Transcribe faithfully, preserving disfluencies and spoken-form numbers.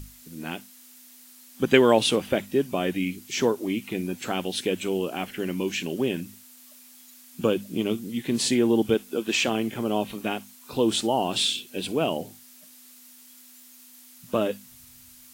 than that. But they were also affected by the short week and the travel schedule after an emotional win. But, you know, you can see a little bit of the shine coming off of that close loss as well. But